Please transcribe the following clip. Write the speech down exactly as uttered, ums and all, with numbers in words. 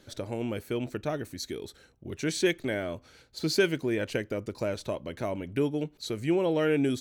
to hone my film photography skills, which are sick now. Specifically, I checked out the class taught by Kyle McDougall. So if you want to learn a new